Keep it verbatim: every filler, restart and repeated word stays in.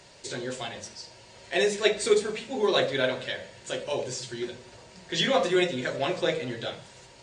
based on your finances. And it's like, so it's for people who are like, dude, I don't care. It's like, oh, this is for you then. Because you don't have to do anything. You have one click and you're done.